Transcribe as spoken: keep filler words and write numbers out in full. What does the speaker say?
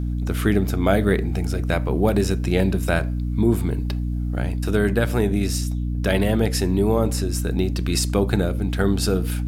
the freedom to migrate and things like that, but what is at the end of that movement, right? So there are definitely these dynamics and nuances that need to be spoken of in terms of